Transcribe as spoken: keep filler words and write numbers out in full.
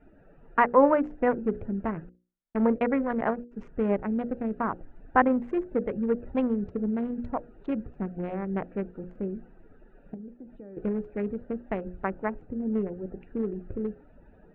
I always felt you'd come back, and when everyone else despaired, I never gave up, but insisted that you were clinging to the main-top jib somewhere in that dreadful sea. And Missus Joe illustrated her face by grasping Emile with a truly pity